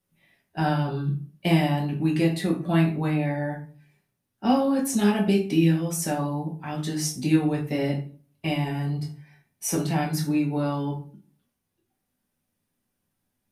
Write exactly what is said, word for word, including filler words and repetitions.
Um, and we get to a point where, "Oh, it's not a big deal, so I'll just deal with it." And sometimes we will